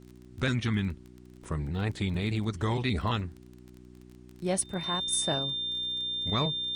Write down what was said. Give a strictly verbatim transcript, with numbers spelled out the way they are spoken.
Benjamin. From nineteen eighty with Goldie Hawn. Yes, perhaps so. Well,